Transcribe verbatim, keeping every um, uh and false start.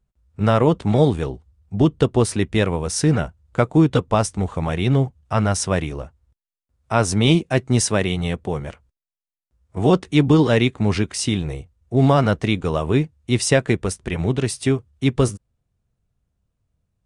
Народ молвил, будто после первого сына какую-то пастму хамарину она сварила. А змей от несварения помер. Вот и был Арик мужик сильный, ума на три головы, и всякой постпремудростью, и пост